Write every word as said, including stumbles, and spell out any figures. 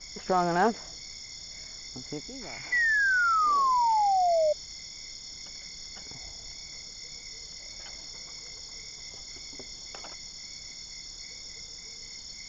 Strong enough? Let's see if these are.